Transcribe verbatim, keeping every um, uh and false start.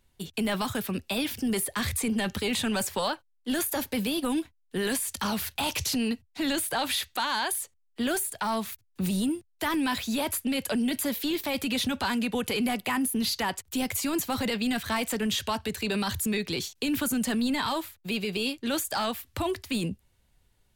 In der Woche vom elften bis achtzehnten April schon was vor? Lust auf Bewegung? Lust auf Action? Lust auf Spaß? Lust auf Wien? Dann mach jetzt mit und nütze vielfältige Schnupperangebote in der ganzen Stadt. Die Aktionswoche der Wiener Freizeit- und Sportbetriebe macht's möglich. Infos und Termine auf w w w punkt lust auf punkt wien.